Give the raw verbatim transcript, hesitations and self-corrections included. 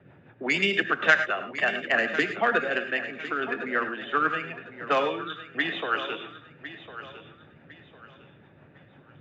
We need to protect them, and, and a big part of that is making sure that we are reserving those resources